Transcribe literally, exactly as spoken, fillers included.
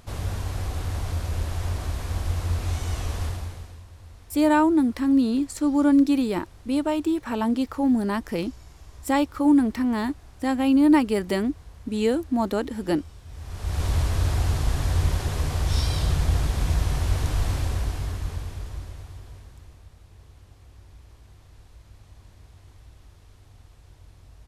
जेराव नोंथांनि सुबुरुनगिरिया बेबायदि फालांगिखौ मोनाखै, जायखौ नोंथाङा जागायनो नागिरदों, बियो मदद होगोन।